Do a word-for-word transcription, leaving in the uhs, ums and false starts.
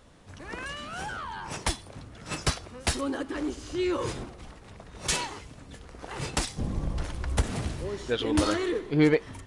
Pitäis ultana. Hyvin.